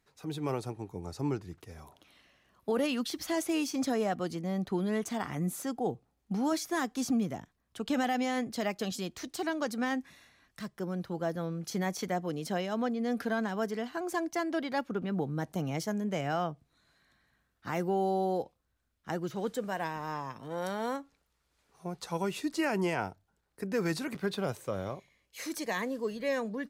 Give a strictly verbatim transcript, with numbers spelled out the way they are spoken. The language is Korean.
삼십만 원 상품권과 선물 드릴게요. 올해 육십사 세이신 저희 아버지는 돈을 잘 안 쓰고 무엇이든 아끼십니다. 좋게 말하면 절약정신이 투철한 거지만 가끔은 도가 좀 지나치다 보니 저희 어머니는 그런 아버지를 항상 짠돌이라 부르며 못마땅해 하셨는데요. 아이고 아이고 저것 좀 봐라. 어? 어 저거 휴지 아니야. 근데 왜 저렇게 펼쳐놨어요? 휴지가 아니고 일회용 물